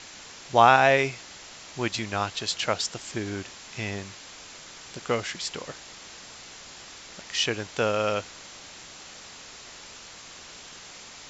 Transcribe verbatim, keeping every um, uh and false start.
Why would you not just trust the food in the grocery store? Like, shouldn't the